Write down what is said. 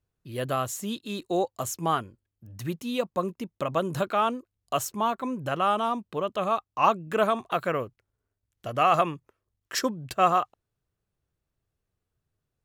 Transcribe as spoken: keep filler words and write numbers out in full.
यदा C E ओ अस्मान् द्वितीयपङ्क्तिप्रबन्धकान् अस्माकं दलानां पुरतः आग्रहम् अकरोत् तदाहं क्षुब्धः।